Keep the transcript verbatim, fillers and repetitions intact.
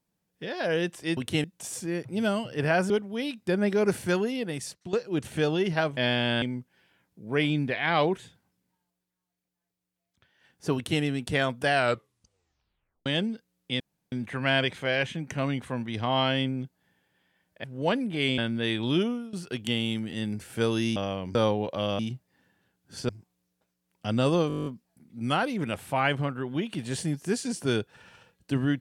Yeah, it's it. We can't. It's, it, you know, it has a good week. Then they go to Philly and they split with Philly, have and rained out, so we can't even count that win in, in dramatic fashion, coming from behind. At one game and they lose a game in Philly. Um, so, uh, so another, not even a five hundred week. It just seems this is the the routine.